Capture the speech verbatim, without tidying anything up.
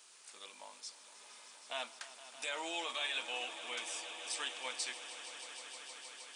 for the Le Mans. Um, they're all available with three point two